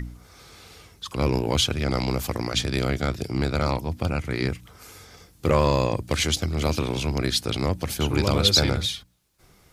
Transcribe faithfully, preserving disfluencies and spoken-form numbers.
Esclar, potser seria anar a una farmàcia i dir, oiga, me darà algo para reír. Però per això estem nosaltres, els humoristes, no? Per fer oblidar les penes.